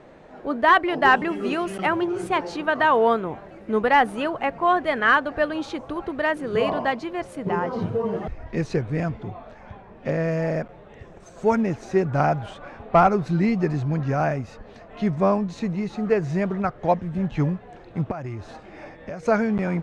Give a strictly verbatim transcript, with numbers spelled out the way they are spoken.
O W W Views é uma iniciativa da ONU. No Brasil, é coordenado pelo Instituto Brasileiro da Diversidade. Esse evento é fornecer dados para os líderes mundiais que vão decidir isso em dezembro na COP vinte e um, em Paris. Essa reunião